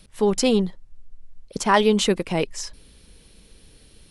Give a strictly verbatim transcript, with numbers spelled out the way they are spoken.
fourteen. Italian sugar cakes.